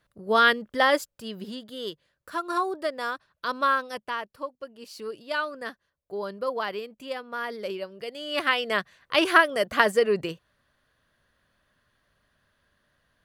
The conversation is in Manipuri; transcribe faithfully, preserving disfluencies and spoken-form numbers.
ꯋꯥꯟ ꯄ꯭ꯂꯁ ꯇꯤ.ꯚꯤ.ꯒꯤ ꯈꯪꯍꯧꯗꯅ ꯑꯃꯥꯡ ꯑꯇꯥ ꯊꯣꯛꯄꯒꯤꯁꯨ ꯌꯥꯎꯅ ꯀꯣꯟꯕ ꯋꯥꯔꯦꯟꯇꯤ ꯑꯃ ꯂꯩꯔꯝꯒꯅꯤ ꯍꯥꯏꯅ ꯑꯩꯍꯥꯛꯅ ꯊꯥꯖꯔꯨꯗꯦ ꯫